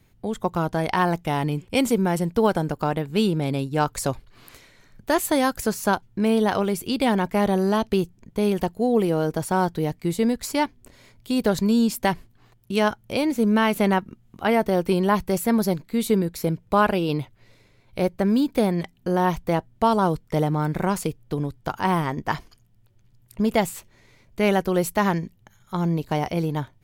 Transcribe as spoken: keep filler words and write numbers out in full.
uskokaa tai älkää, niin ensimmäisen tuotantokauden viimeinen jakso. Tässä jaksossa meillä olisi ideana käydä läpi teiltä kuulijoilta saatuja kysymyksiä. Kiitos niistä. Ja ensimmäisenä ajateltiin lähteä semmoisen kysymyksen pariin, että miten lähteä palauttelemaan rasittunutta ääntä. Mitäs teillä tulisi tähän, Annika ja Elina,